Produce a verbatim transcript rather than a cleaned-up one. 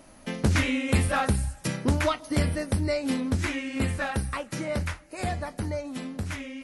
Jesus. What is his name? Jesus. I can't hear that name.